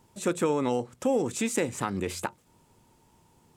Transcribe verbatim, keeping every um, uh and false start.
所長の東志世さんでした。